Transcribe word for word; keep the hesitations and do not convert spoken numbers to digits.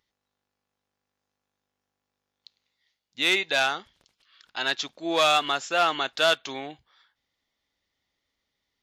Jada anachukua masaa matatu